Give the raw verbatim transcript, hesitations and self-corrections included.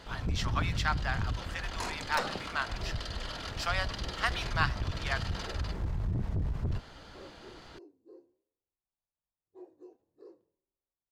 اندیشه‌های چپ در اواخر دوره پهلوی ممنوع شد. شاید همین محدودیت